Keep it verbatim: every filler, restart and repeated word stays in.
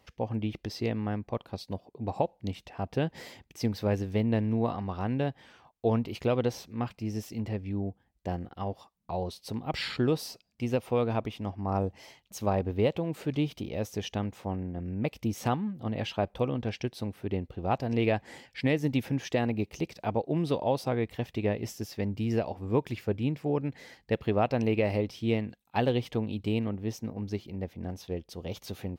gesprochen, die ich bisher in meinem Podcast noch überhaupt nicht hatte, beziehungsweise wenn dann nur am Rande. Und ich glaube, das macht dieses Interview dann auch aus. Zum Abschluss dieser Folge habe ich nochmal zwei Bewertungen für dich. Die erste stammt von MacD Sam und er schreibt: tolle Unterstützung für den Privatanleger. Schnell sind die fünf Sterne geklickt, aber umso aussagekräftiger ist es, wenn diese auch wirklich verdient wurden. Der Privatanleger erhält hier in alle Richtungen Ideen und Wissen, um sich in der Finanzwelt zurechtzufinden.